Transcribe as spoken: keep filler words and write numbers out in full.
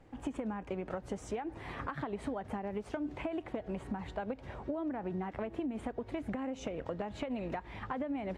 ციცე მარტივი პროცესია. ახალი სულაც არ არის, რომ მთელი ქვეყნის მასშტაბით უამრავი ნაკვეთი მესაკუთრის გარეშე იყო დარჩენილი და ადამიანებს